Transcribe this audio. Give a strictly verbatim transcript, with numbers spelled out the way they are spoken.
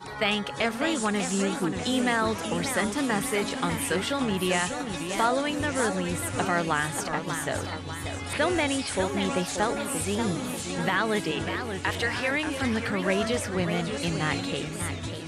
Thank every one of you who emailed or sent a message on social media following the release of our last episode. So many told me they felt seen, validated after hearing from the courageous women in that case.